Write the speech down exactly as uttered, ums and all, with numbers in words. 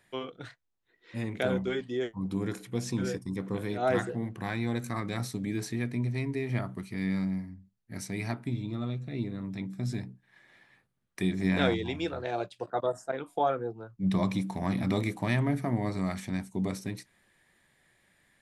É, Cara, então, doideira. o duro é que, tipo assim, você tem que Ah, aproveitar, essa- comprar e a hora que ela der a subida, você já tem que vender já, porque essa aí rapidinho ela vai cair, né? Não tem o que fazer. Teve Não, a e elimina, né? Ela, tipo, acaba saindo fora mesmo, né? Dogecoin. A Dogecoin é a mais famosa, eu acho, né? Ficou bastante.